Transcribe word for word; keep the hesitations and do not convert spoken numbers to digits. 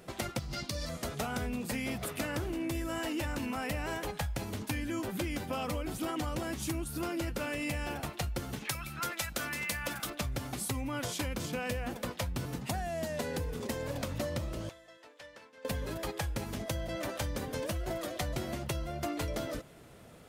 Бандитка, милая моя, ты любви пароль взломала, чувства не тая, чувства не тая, сумасшедшая.